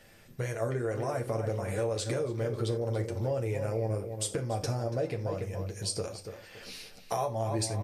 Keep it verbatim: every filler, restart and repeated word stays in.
Man, earlier in life, I'd have been like, hell, let's go, man, because I want to make the money and I want to spend my time making money and, and stuff. I'm obviously